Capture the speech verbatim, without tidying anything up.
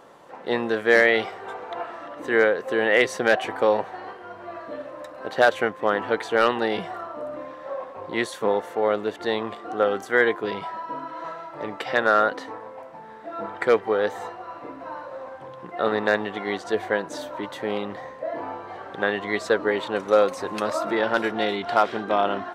in the very through a, through an asymmetrical attachment point. Hooks are only useful for lifting loads vertically and cannot cope with only ninety degrees difference between ninety degree separation of loads. It must be one hundred eighty top and bottom.